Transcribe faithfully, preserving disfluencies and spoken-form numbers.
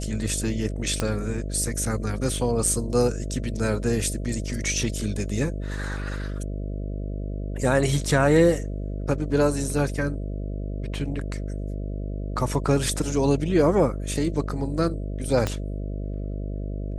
çekildi işte yetmişlerde, seksenlerde, sonrasında iki binlerde işte bir iki üç çekildi diye. Yani hikaye tabii biraz izlerken bütünlük kafa karıştırıcı olabiliyor ama şey bakımından güzel.